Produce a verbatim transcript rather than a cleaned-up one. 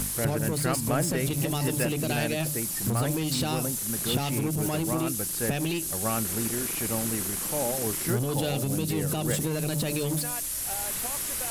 President Trump Monday hinted that the United States might be willing to negotiate with Iran, but said Iran's leaders should only recall or should call when they are ready.